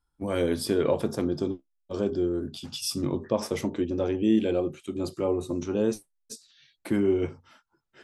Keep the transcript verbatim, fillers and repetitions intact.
Ouais, c'est, en fait, ça m'étonnerait de qu'il qu'il signe autre part, sachant qu'il vient d'arriver, il a l'air de plutôt bien se plaire à Los Angeles, que